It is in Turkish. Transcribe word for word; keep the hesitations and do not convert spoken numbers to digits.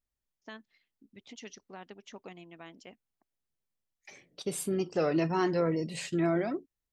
yüzden bütün çocuklarda bu çok önemli bence. Kesinlikle öyle. Ben de öyle düşünüyorum.